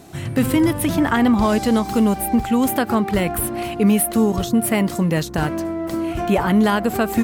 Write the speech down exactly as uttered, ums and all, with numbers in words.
befindet sich in einem heute noch genutzten Klosterkomplex im historischen Zentrum der Stadt. Die Anlage verfügt